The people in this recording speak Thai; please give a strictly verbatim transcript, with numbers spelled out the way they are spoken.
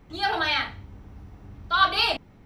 เงียบทำไมอ่ะตอบดิ